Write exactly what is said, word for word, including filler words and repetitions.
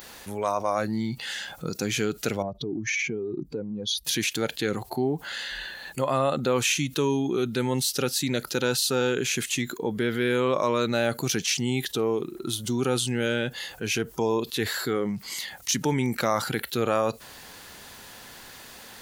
volávání, takže trvá to už téměř tři čtvrtě roku. No a další tou demonstrací, na které se Ševčík objevil, ale ne jako řečník, to zdůrazňuje, že po těch připomínkách rektora